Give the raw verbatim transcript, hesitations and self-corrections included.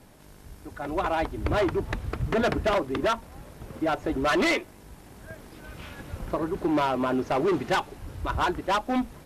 دكان وراجل ما يدق قلب بتاعه زي ده يا سجمانين فرجوكم مع مع نساوين بتاعكم مع حال بتاعكم